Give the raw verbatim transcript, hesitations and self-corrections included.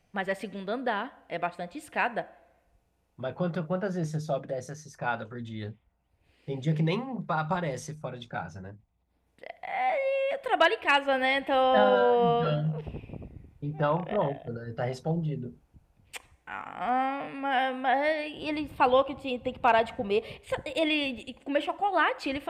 Mas é segundo andar, é bastante escada. Mas quanto, quantas vezes você sobe e desce essa escada por dia? Tem dia que nem pa- aparece fora de casa, né? É, eu trabalho em casa, né? Ah, então. Então. Então, pronto, né? Tá respondido. Ah, mas, mas ele falou que tinha- tem que parar de comer. Ele comer chocolate. Ele